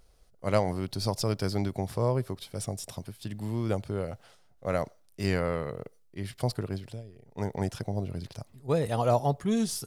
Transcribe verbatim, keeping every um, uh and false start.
voilà, on veut te sortir de ta zone de confort, il faut que tu fasses un titre un peu feel good, un peu... Euh, voilà. Et, euh, et je pense que le résultat, est, on, est, on est très content du résultat. Ouais, alors en plus,